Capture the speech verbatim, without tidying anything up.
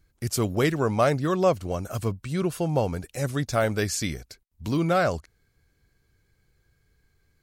It's a way to remind your loved one of a beautiful moment every time they see it. Blue Nile.